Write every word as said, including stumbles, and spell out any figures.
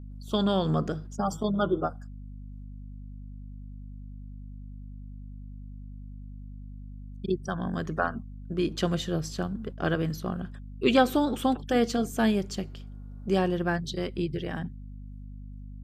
Sonu olmadı. Sen sonuna bir bak. İyi tamam hadi ben bir çamaşır asacağım. Bir ara beni sonra. Ya son son kutuya çalışsan yetecek. Diğerleri bence iyidir yani.